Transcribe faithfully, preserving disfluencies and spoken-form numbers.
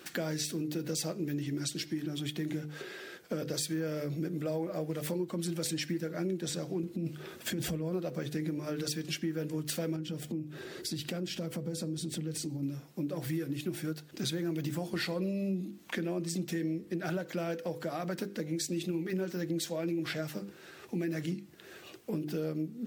Geist und äh, das hatten wir nicht im ersten Spiel. Also ich denke, äh, dass wir mit dem blauen Auge davongekommen sind, was den Spieltag angeht, dass er auch unten Fürth verloren hat. Aber ich denke mal, das wird ein Spiel werden, wo zwei Mannschaften sich ganz stark verbessern müssen zur letzten Runde. Und auch wir, nicht nur Fürth. Deswegen haben wir die Woche schon genau an diesen Themen in aller Klarheit auch gearbeitet. Da ging es nicht nur um Inhalte, da ging es vor allen Dingen um Schärfe, um Energie. Und ähm,